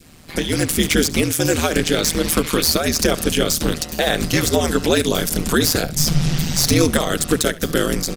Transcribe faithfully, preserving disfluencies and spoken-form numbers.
The unit features infinite height adjustment for precise depth adjustment and gives longer blade life than presets. Steel guards protect the bearings and